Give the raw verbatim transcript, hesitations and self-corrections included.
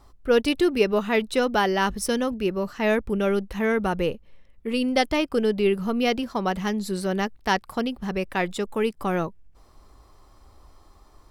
প্ৰতিটো ব্যৱহাৰ্য বা লাভজনক ব্যৱসায়ৰ পুনৰুদ্ধাৰৰ বাবে ঋণদাতাই কোনো দীৰ্ঘম্যাদী সমাধান যোজনাক তাৎক্ষণিকভাৱে কাৰ্যকৰী কৰক।